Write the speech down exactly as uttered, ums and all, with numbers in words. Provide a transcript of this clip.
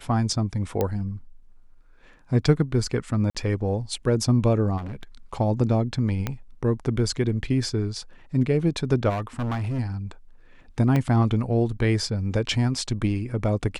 find something for him. I took a biscuit from the table, spread some butter on it, called the dog to me, broke the biscuit in pieces, and gave it to the dog from my hand. Then I found an old basin that chanced to be about the